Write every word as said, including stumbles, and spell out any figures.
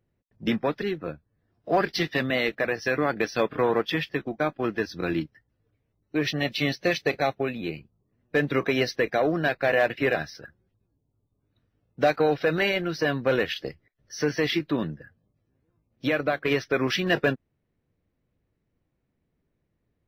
Dimpotrivă, orice femeie care se roagă sau prorocește cu capul dezvălit își necinstește capul ei, pentru că este ca una care ar fi rasă. Dacă o femeie nu se învălește, să se și tundă, iar dacă este rușine pentru